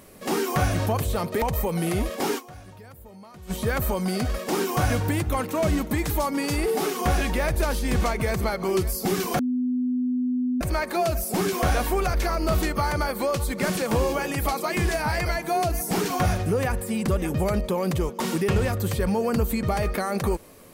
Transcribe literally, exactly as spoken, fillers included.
You pop champagne, pop for me. You get for mouth to share for me. You pick control, you pick for me. You get your ship, I get my boots. My goats, the full account no be buy my votes. You get a whole well if I why you dey hide my goats. Loyalty don't they one turn joke. We dey loyal to Shemo when no fee buy Kanko.